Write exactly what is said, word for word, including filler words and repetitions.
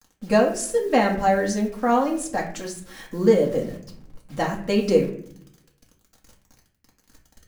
Ghosts and vampires and crawling spectres live in it. That they do.